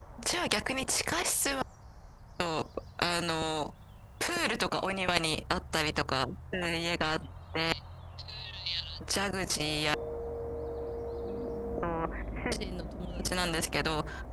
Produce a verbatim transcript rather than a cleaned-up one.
じゃあ逆に地下室は、あの、プールとかお庭にあったりとかする家があって、ジャグジーや、主人の友達なんですけど、